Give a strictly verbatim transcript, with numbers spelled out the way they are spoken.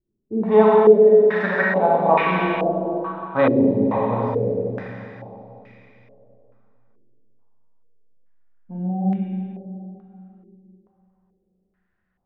E ver o que é o próprio reino. Hum.